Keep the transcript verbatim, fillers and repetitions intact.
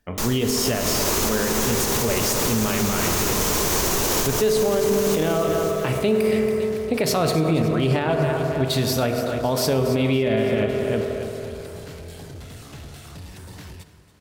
reassess where it's placed in my mind. With this one, you know, I think I think I saw this movie in Rehab, which is like also maybe a, a, a